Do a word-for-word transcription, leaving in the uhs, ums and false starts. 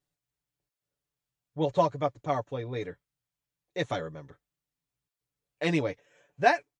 We'll talk about the power play later. If I remember. Anyway, that